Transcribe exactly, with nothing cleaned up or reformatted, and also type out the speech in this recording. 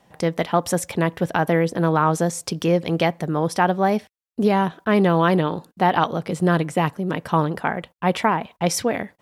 that helps us connect with others and allows us to give and get the most out of life, yeah, I know, I know, that outlook is not exactly my calling card. I try, I swear.